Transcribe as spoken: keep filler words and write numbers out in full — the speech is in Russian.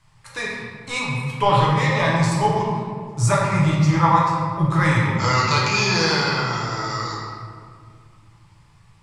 И в то же время они смогут закредитировать Украину. Такие